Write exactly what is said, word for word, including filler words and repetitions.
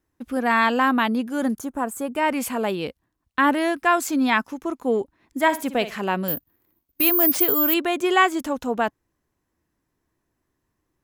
जायफोरा लामानि गोरोन्थि फारसे गारि सालायो आरो गावसिनि आखुफोरखौ जास्टिफाइ खालामो, बे मोनसे ओरैबायदि लाजिथावथाव बाथ्रा!